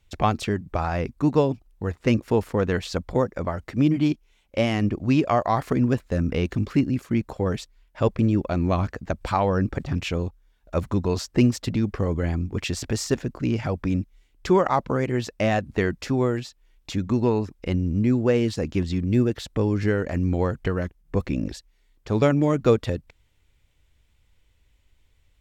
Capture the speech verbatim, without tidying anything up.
sponsored by Google. We're thankful for their support of our community, and we are offering with them a completely free course helping you unlock the power and potential of Google's Things to Do program, which is specifically helping tour operators add their tours to Google in new ways that gives you new exposure and more direct bookings. To learn more, go to